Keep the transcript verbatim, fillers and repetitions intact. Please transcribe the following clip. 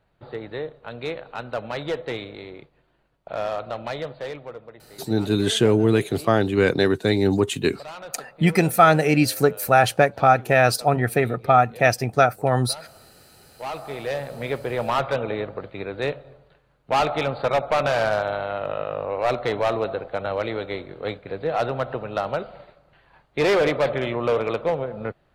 into the show, where they can find you at and everything and what you do. You can find the eighties Flick Flashback podcast on your favorite podcasting platforms. வாழ்க்கையிலே மிகப்பெரிய மாற்றங்களை ஏற்படுத்துகிறது. வாழ்க்கையிலும் சிறப்பான வாழ்க்கை வாழ்வதற்கான வழிவகை வைக்கிறது. அது மட்டும் இல்லாமல் இறை வழிபாட்டில் உள்ளவர்களுக்கும்